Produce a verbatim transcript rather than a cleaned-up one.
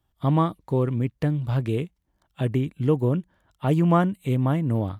ᱟᱢᱟᱜ ᱠᱚᱨ ᱢᱤᱫᱴᱟᱝ ᱵᱷᱟᱜᱮ, ᱟᱹᱰᱤ ᱞᱚᱜᱚᱱ ᱟᱭᱩᱢᱟᱹᱱ ᱮᱢᱟᱭ ᱱᱚᱣᱟ ᱾